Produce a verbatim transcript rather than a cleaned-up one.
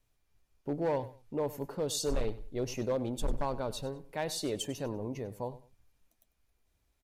不过，诺福克市内有许多民众报告称，该市也出现了龙卷风。